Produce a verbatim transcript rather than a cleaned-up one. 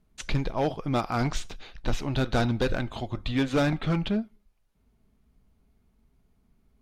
Kind auch immer Angst, dass unter deinem Bett ein Krokodil sein könnte?